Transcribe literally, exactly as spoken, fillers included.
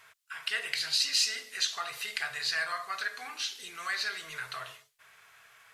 Aquest exercici es qualifica de zero a quatre punts i no és eliminatori.